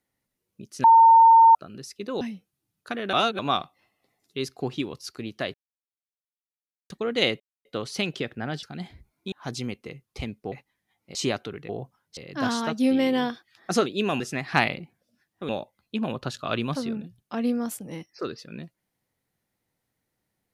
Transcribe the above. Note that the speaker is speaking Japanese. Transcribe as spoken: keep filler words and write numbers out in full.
につながったんですけど、はい、彼らがまあとりあえずコーヒーを作りたいところで、えっと、せんきゅうひゃくななじゅうかねに初めて店舗シアトルでを出したっていう。あ、有名な。あ、そう、今もですね。はい。でも今も確かありますよね。ありますね。そうですよね。